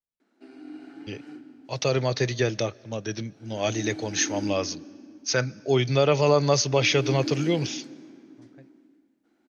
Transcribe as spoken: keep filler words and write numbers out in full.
E, Atari Materi geldi aklıma, dedim bunu Ali ile konuşmam lazım. Sen oyunlara falan nasıl başladın hatırlıyor musun? Kanka